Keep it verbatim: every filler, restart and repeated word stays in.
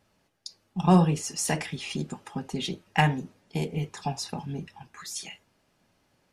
Rory se sacrifie pour protéger Amy et est transformé en poussière.